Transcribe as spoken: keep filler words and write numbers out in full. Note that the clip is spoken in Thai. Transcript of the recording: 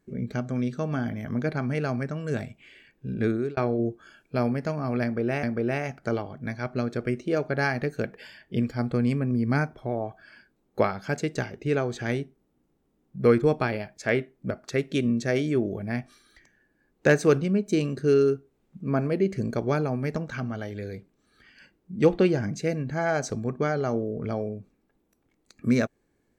อินคัมตรงนี้เข้ามาเนี่ยมันก็ทำให้เราไม่ต้องเหนื่อยหรือเราเราไม่ต้องเอาแรงไปแลกไปแลกตลอดนะครับเราจะไปเที่ยวก็ได้ถ้าเกิดอินคัมตัวนี้มันมีมากพอกว่าค่าใช้จ่ายที่เราใช้โดยทั่วไปอ่ะใช้แบบใช้กินใช้อยู่นะแต่ส่วนที่ไม่จริงคือมันไม่ได้ถึงกับว่าเราไม่ต้องทำอะไรเลยยกตัวอย่างเช่นถ้าสมมุติว่าเราเรามี